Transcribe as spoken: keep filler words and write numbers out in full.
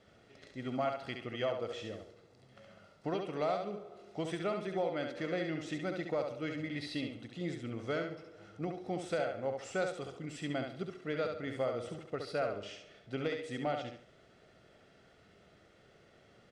e do mar territorial da região. Por outro lado, consideramos igualmente que a Lei número cinquenta e quatro de dois mil e cinco, de quinze de novembro, no que concerne ao processo de reconhecimento de propriedade privada sobre parcelas de leitos e margens